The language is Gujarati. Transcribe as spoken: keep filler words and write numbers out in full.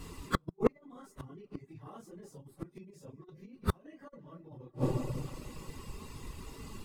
કોરિયામાં સ્થાનિક ઇતિહાસ અને સંસ્કૃતિની સમૃદ્ધિ ખરેખર મનમોહક હતી.